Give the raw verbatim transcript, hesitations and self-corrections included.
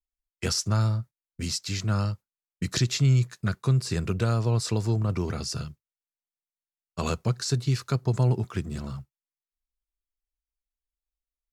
Jasná, výstižná, vykřičník na konci jen dodával slovům na důraze. Ale pak se dívka pomalu uklidnila.